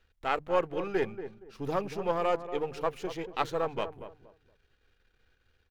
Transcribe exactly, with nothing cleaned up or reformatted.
তারপর বললেন সুধাংশু মহারাজ এবং সবশেষে আসারাম বাপু।